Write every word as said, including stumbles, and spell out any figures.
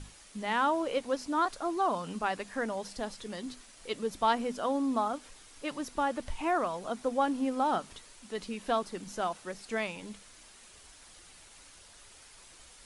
Now it was not alone by the colonel's testament, it was by his own love, it was by the peril of the one he loved, that he felt himself restrained.